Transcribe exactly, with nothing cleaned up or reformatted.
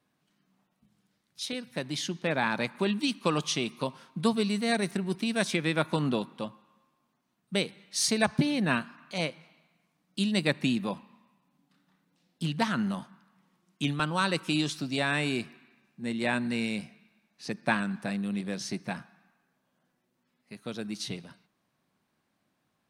Cerca di superare quel vicolo cieco dove l'idea retributiva ci aveva condotto. Beh, se la pena è il negativo, il danno, il manuale che io studiai negli anni settanta in università, che cosa diceva?